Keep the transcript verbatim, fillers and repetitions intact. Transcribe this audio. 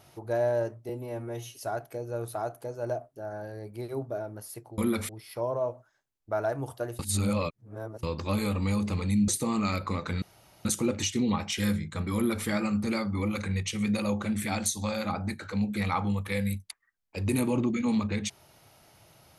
وجا الدنيا ماشي ساعات كذا وساعات كذا، لا ده جه وبقى مسكه بقول لك والشارة، بقى لعيب مختلف الصراحة. الصياعة ما مسك. اتغير مية وتمانين اسطى. انا ك- كان الناس كلها بتشتمه مع تشافي، كان بيقول لك فعلا، طلع بيقول لك ان تشافي ده لو كان في عيل صغير على الدكه كان ممكن يلعبه مكاني. الدنيا برضو بينهم ما كانتش